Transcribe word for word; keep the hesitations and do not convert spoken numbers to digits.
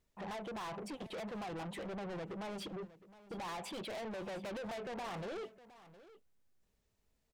Hai cái bà cũng chỉ cho em thôi, mày lắm chuyện thế này rồi, cái may chị chị bà chỉ cho em mấy cái cái đường may cơ bản ấy.